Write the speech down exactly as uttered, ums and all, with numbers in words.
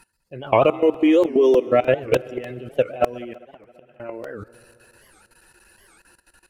An automobile will arrive at the end of the valley in half an hour.